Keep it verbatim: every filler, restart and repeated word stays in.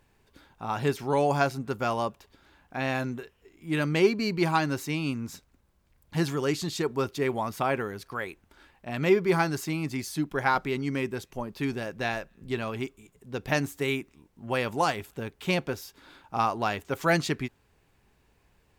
Uh, his role hasn't developed. And, you know, maybe behind the scenes, his relationship with Ja'Juan Seider is great. And maybe behind the scenes, he's super happy. And you made this point, too, that, that you know, he, the Penn State way of life, the campus uh, life, the friendship he